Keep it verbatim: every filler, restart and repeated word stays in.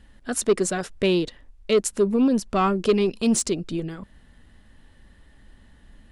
That's because I've paid. It's the woman's bargaining instinct, you know.